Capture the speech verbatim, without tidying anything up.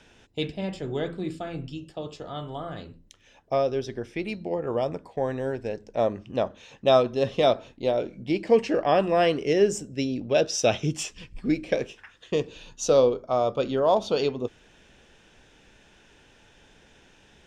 Hey, Patrick, where can we find geek culture online? Uh, there's a graffiti board around the corner that um no now the, yeah yeah Geek Culture Online is the website. we co- so uh, but you're also able to